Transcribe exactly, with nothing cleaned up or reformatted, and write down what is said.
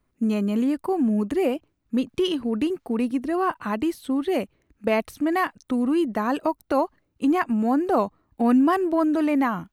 ᱧᱮᱧᱮᱞᱤᱭᱟᱹ ᱠᱚ ᱢᱩᱫᱽᱨᱮ ᱢᱤᱫᱴᱤᱡ ᱦᱩᱰᱤᱧ ᱠᱩᱲᱤ ᱜᱤᱫᱽᱨᱟᱹᱣᱟᱜ ᱟᱹᱰᱤ ᱥᱩᱨ ᱨᱮ ᱵᱮᱴᱥᱢᱮᱱᱟᱜ ᱛᱩᱨᱩᱭ ᱫᱟᱞ ᱚᱠᱛᱚ ᱤᱧᱟᱹᱜ ᱢᱚᱱ ᱫᱚ ᱚᱱᱢᱟᱱ ᱵᱚᱱᱫᱚ ᱞᱮᱱᱟ ᱾